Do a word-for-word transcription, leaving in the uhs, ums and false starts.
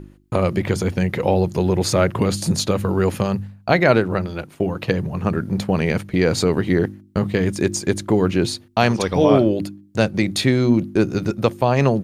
uh, because I think all of the little side quests and stuff are real fun. I got it running at four K, one hundred twenty F P S over here. Okay, it's it's it's gorgeous. I'm like told that the two the, the, the final